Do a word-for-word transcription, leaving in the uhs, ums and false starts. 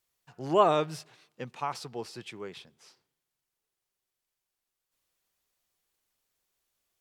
loves impossible situations.